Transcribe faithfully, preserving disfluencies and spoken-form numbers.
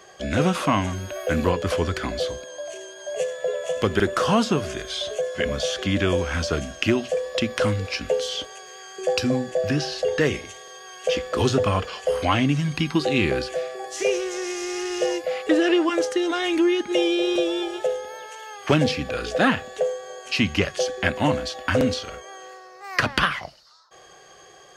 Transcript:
never found and brought before the council. But because of this, the mosquito has a guilty conscience. To this day, she goes about whining in people's ears. Is everyone still angry at me? When she does that, she gets an honest answer. Kapow!